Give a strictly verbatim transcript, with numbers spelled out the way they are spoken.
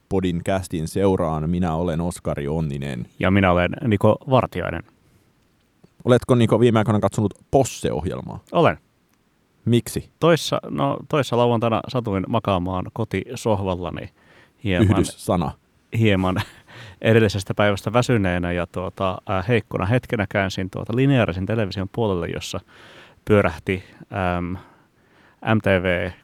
Podin castin seuraan. Minä olen Oskari Onninen. Ja minä olen Niko Vartiainen. Oletko Niko viime aikoina katsonut Posse-ohjelmaa? Olen. Miksi? Toissa, no, toissa lauantaina satuin makaamaan kotisohvallani hieman, Yhdyssana. hieman edellisestä päivästä väsyneenä ja tuota, äh, heikkona hetkenä käänsin tuota lineaarisen television puolelle, jossa pyörähti ähm, M T V